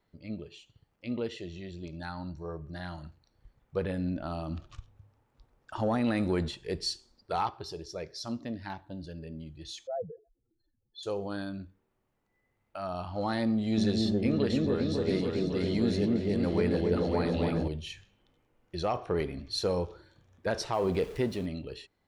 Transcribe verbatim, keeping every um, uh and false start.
English. English is usually noun, verb, noun. But in um, Hawaiian language, it's the opposite. It's like something happens and then you describe it. So when uh, Hawaiian uses English words, they, they use it in the way that the Hawaiian language is operating. So that's how we get Pidgin English.